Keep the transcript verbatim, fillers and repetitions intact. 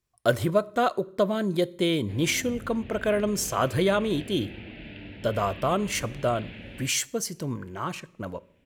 अधिवक्ता उक्तवान् यत् ते निःशुल्कं प्रकरणं साधयामि इति, तदा तान् शब्दान् विश्वसितुं नाशक्नवम्।